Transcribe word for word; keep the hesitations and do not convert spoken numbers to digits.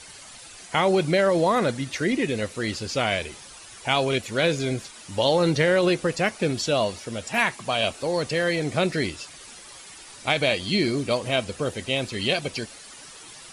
How would marijuana be treated in a free society? How would its residents voluntarily protect themselves from attack by authoritarian countries? I bet you don't have the perfect answer yet, but you're